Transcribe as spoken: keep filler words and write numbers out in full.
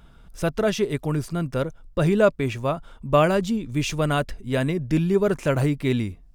सतराशे एकोणीस नंतर पहिला पेशवा बाळाजी विश्वनाथ याने दिल्लीवर चढाई केली.